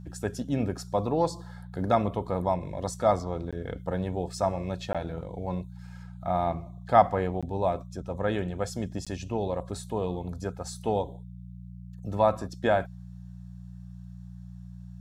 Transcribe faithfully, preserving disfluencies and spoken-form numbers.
Кстати, индекс подрос. Когда мы только вам рассказывали про него в самом начале, он, капа его была где-то в районе восьми тысяч долларов и стоил он где-то сто двадцать пять